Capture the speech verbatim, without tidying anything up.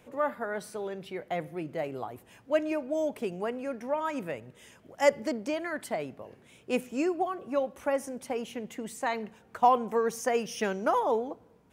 rehearsal into your everyday life. When you're walking, when you're driving, at the dinner table. If you want your presentation to sound conversational,